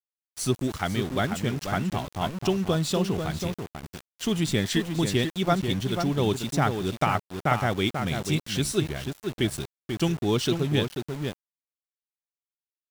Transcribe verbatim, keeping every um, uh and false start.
似乎还没有完全传导到终端销售环境。数据显示，目前一般品质的猪肉其价格大大概为每斤十四元。对此，中国社科院